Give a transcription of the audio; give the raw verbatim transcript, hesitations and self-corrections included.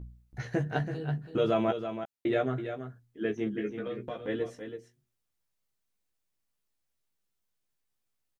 Los ama, los ama, y llama, y llama, y les invierte los papeles.